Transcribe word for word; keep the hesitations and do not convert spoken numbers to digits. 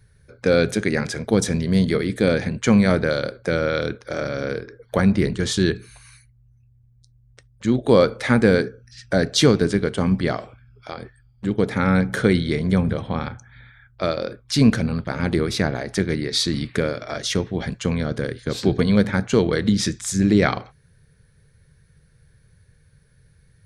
的这个养成过程里面有一个很重要的的呃观点，就是如果它的呃旧的这个装裱啊、呃，如果它可以沿用的话，呃，尽可能把它留下来，这个也是一个呃修复很重要的一个部分，因为它作为历史资料。